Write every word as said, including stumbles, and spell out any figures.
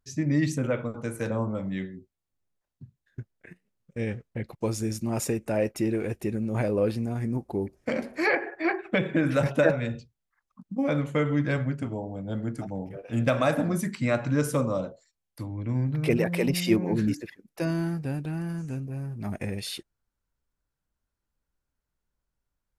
sinistras acontecerão, meu amigo. É, é que eu posso dizer, se não aceitar, é tiro, é tiro no relógio e não- e no coco. Exatamente. Mano, foi muito, é muito bom, mano, é muito bom. Ainda mais a musiquinha, a trilha sonora. Aquele, aquele filme, Turururu. o início do filme. Tan, dan, dan, dan, dan. Não, é